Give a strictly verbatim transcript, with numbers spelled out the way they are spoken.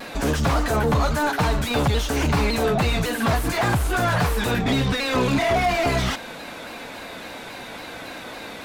Что кого-то обидишь, и люби безвозмездно. Люби ты умеешь.